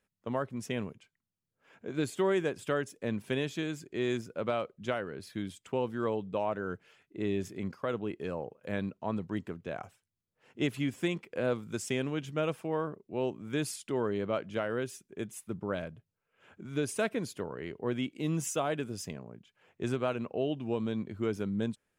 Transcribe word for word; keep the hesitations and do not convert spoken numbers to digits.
the Markan sandwich. The story that starts and finishes is about Jairus, whose twelve-year-old daughter is incredibly ill and on the brink of death. If you think of the sandwich metaphor, well, this story about Jairus, it's the bread. The second story, or the inside of the sandwich, is about an old woman who has a mental